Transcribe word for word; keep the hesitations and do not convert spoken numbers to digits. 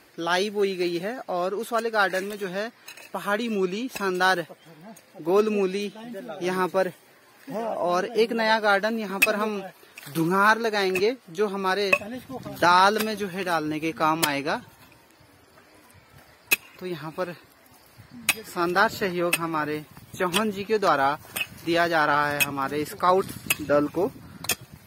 लाई बोई गई है और उस वाले गार्डन में जो है पहाड़ी मूली, शानदार गोल मूली यहाँ पर है। और एक नया गार्डन यहाँ पर हम धुंगार लगाएंगे जो हमारे दाल में जो है डालने के काम आएगा। तो यहाँ पर शानदार सहयोग हमारे चौहान जी के द्वारा दिया जा रहा है हमारे स्काउट दल को।